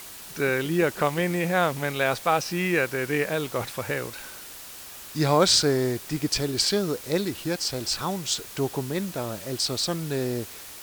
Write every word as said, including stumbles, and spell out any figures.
lige at komme ind i her, men lad os bare sige, at det er alt godt for havet. I har også øh, digitaliseret alle Hirtshals Havns dokumenter, altså sådan, øh,